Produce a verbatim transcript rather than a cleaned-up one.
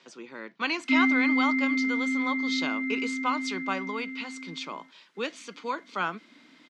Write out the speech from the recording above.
As we heard. My name's Catherine. Welcome to the Listen Local show. It is sponsored by Lloyd Pest Control with support from